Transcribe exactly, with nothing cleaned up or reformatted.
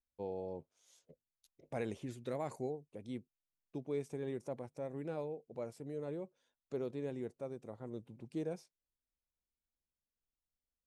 o para elegir su trabajo, que aquí tú puedes tener libertad para estar arruinado o para ser millonario, pero tienes la libertad de trabajar donde tú, tú quieras.